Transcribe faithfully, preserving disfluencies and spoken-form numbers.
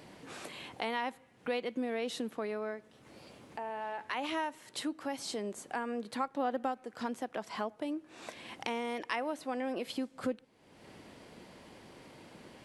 And I have great admiration for your work. Uh, I have two questions. Um, you talked a lot about the concept of helping, and I was wondering if you could